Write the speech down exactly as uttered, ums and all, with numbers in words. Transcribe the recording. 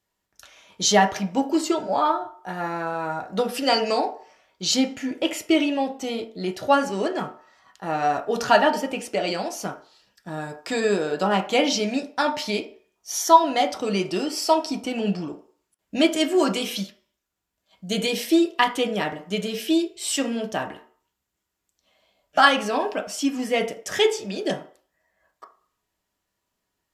J'ai appris beaucoup sur moi. Euh, donc finalement, j'ai pu expérimenter les trois zones euh, au travers de cette expérience euh, que, dans laquelle j'ai mis un pied sans mettre les deux, sans quitter mon boulot. Mettez-vous au défi. Des défis atteignables, des défis surmontables. Par exemple, si vous êtes très timide,